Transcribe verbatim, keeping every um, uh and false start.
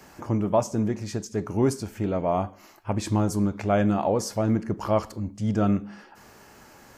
konnte, was denn wirklich jetzt der größte Fehler war, habe ich mal so eine kleine Auswahl mitgebracht und die dann